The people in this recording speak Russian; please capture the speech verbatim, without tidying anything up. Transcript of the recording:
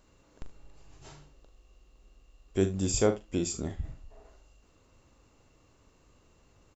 пятьдесят песня